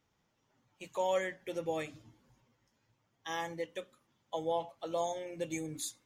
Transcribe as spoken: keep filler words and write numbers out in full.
he called to the boy, and they took a walk along the dunes.